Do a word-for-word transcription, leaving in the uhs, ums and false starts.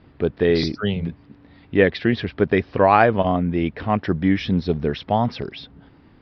but they Extreme. yeah, extreme sports, but they thrive on the contributions of their sponsors.